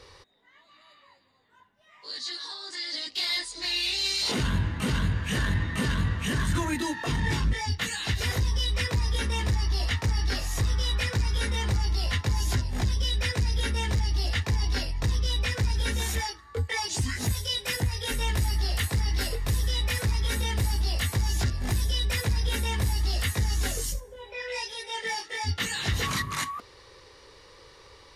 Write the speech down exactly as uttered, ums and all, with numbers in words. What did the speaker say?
Would you hold it against me? Scooby-Doo.